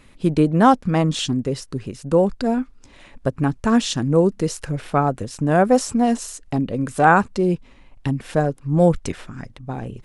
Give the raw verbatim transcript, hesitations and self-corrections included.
He did not mention this to his daughter, but Natasha noticed her father's nervousness and anxiety and felt mortified by it.